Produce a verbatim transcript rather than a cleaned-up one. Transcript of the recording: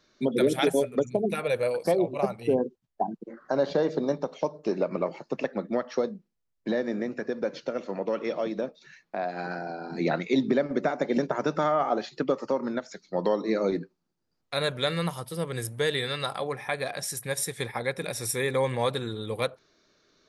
ما انت مش دلوقتي عارف هو بس انا المستقبل هيبقى شايف عباره عن ايه. بس يعني انا شايف ان انت تحط، لما لو حطيت لك مجموعه شويه بلان ان انت تبدا تشتغل في موضوع الاي اي ده، آه يعني ايه البلان بتاعتك اللي انت حاططها علشان تبدا تطور من نفسك في موضوع الاي اي ده؟ انا البلان اللي انا حاططها بالنسبه لي ان انا اول حاجه اسس نفسي في الحاجات الاساسيه اللي هو المواد اللغات